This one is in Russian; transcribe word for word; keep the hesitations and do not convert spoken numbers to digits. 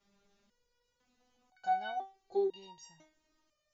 канал кулгеймса